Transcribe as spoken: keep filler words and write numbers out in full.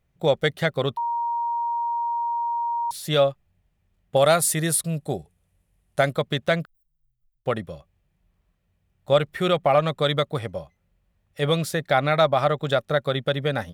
କୁ ଅପେକ୍ଷା କରୁ ୟ ପରାସିରିସ୍‌ଙ୍କୁ ତାଙ୍କ ପିତାଙ୍କ ପଡ଼ିବ, କର୍ଫ୍ୟୁର ପାଳନ କରିବାକୁ ହେବ, ଏବଂ ସେ କାନାଡା ବାହାରକୁ ଯାତ୍ରା କରିପାରିବେ ନାହିଁ ।